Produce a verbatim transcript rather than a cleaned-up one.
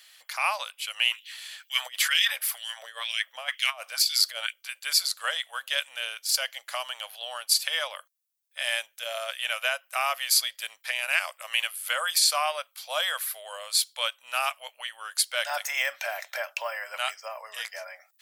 college. I mean, when we traded for him, we were like, my God, this is gonna, this is great. We're getting the second coming of Lawrence Taylor. And, uh, you know, that obviously didn't pan out. I mean, a very solid player for us, but not what we were expecting. Not the impact player that not, we thought we were getting.